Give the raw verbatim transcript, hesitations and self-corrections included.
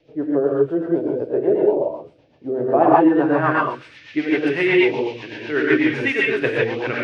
your first Christmas at the in-laws. You were invited into the house, given a table, and served. If you seated at the table,